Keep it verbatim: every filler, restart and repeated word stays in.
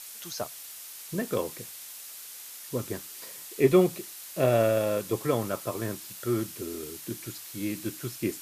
tout ça. D'accord, ok. Je vois bien. Et donc, euh, donc là, on a parlé un petit peu de, de tout ce qui est, de tout ce qui est